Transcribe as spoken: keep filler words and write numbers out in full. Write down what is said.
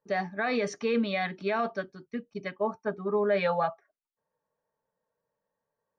raieskeemi järgi jaotatud tükkide kohta turule jõuab.